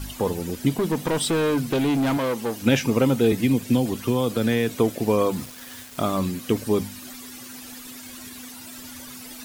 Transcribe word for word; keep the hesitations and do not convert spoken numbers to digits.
спорваме. От никой въпрос е дали няма в днешно време да е един от многото, а да не е толкова, а, толкова